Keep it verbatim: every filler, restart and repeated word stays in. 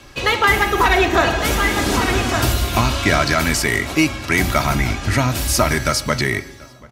नहीं पड़ेगा तुम्हारा ये घर, नहीं पड़ेगा तुम्हारा ये घर। आपके आ जाने से एक प्रेम कहानी रात साढ़े दस बजे।